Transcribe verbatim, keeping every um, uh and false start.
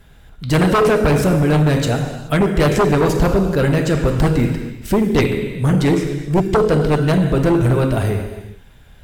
जनतेचा पैसा मिळवण्याच्या आणि त्याचे व्यवस्थापन करण्याच्या पद्धतीत फिनटेक म्हणजेच वित्त तंत्रज्ञान बदल घडवत आहे.